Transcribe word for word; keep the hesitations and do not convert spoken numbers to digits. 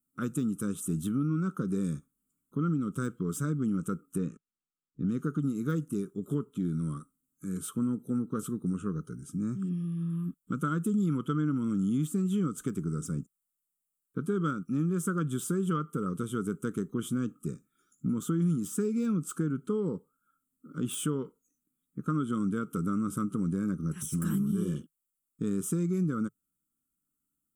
相手に対して自分の中で好みのタイプを細部にわたって明確に描いておこうっていうのは、えー、そこの項目はすごく面白かったですね。うーんまた相手に求めるものに優先順位をつけてください。例えば年齢差がじゅっさい以上あったら私は絶対結婚しないって、もうそういうふうに制限をつけると一生彼女の出会った旦那さんとも出会えなくなってしまうので、えー、制限ではなく